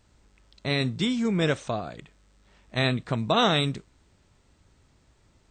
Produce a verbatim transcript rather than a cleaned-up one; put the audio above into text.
and dehumidified and combined